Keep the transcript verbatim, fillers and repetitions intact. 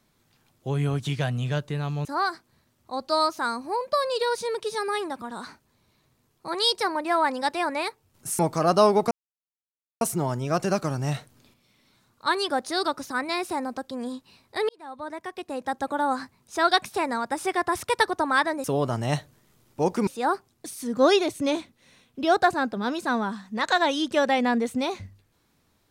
泳ぎが苦手なもん。そう、お父さん本当に漁師向きじゃないんだから。お兄ちゃんも漁は苦手よね。そう、体を動かすのは苦手だからね。兄が中学さんねん生の時に海で溺れかけていたところを小学生の私が助けたこともあるんです。そうだね、僕もですよ。すごいですね。亮太さんとマミさんは仲がいい兄弟なんですね。